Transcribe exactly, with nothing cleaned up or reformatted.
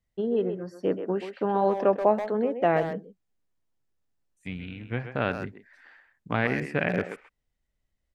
e você busque uma outra oportunidade. Sim, verdade. Mas é,